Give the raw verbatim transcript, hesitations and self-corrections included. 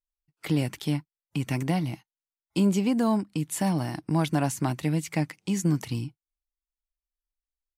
клетки и так далее. Индивидуум и целое можно рассматривать как изнутри